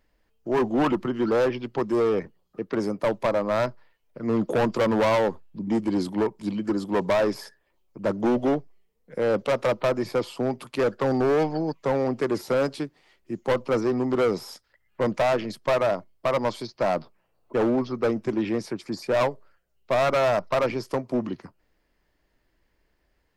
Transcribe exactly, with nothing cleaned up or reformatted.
o orgulho, o privilégio de poder representar o Paraná no encontro anual de líderes, de líderes globais da Google, é, para tratar desse assunto que é tão novo, tão interessante e pode trazer inúmeras vantagens para, para nosso Estado, que é o uso da inteligência artificial para, para a gestão pública.